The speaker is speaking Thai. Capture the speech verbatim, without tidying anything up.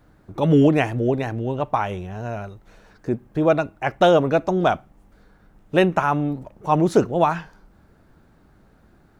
ก็มูดไงมูดไงมูดก็ไปอย่างเงี้ยคือพี่ว่านักแอคเตอร์มันก็ต้องแบบเล่นตามความรู้สึกว่าวะ